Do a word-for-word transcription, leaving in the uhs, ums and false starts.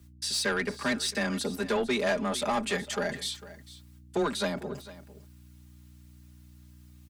necessary to print stems of the Dolby Atmos object tracks. For example,